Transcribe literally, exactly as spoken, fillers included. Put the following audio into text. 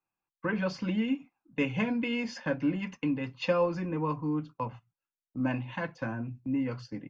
Previously, the Handys had lived in the Chelsea neighborhood of Manhattan, New York City.